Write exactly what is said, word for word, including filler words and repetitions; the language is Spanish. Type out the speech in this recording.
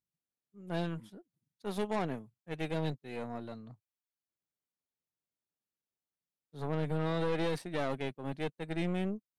Eh, se, se supone, éticamente, digamos, hablando. Se supone que uno debería decir, ya, ok, cometí este crimen,